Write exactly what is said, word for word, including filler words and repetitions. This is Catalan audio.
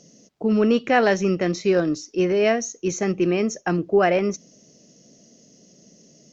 Comunica les intencions, idees i sentiments amb coherència.